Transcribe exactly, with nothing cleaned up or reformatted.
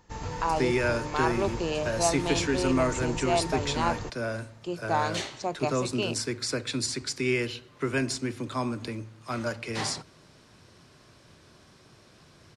al afirmarlo uh, que uh, realmente la Agencia del Ballinato, que está en uh, two thousand six Section sixty-eight prevents me from commenting on that case.